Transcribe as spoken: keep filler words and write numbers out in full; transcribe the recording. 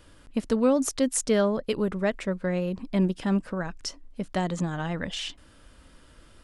If the world stood still, it would retrograde and become corrupt, if that is not Irish.